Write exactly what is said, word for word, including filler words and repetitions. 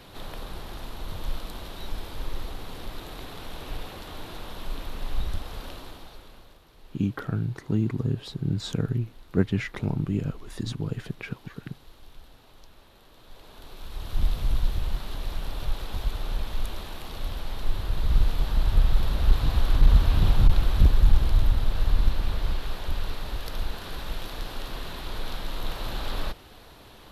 He currently lives in Surrey, British Columbia with his wife and children.